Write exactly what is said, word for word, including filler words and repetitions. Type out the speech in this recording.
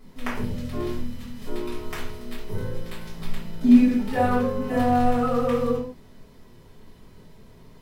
You don't know.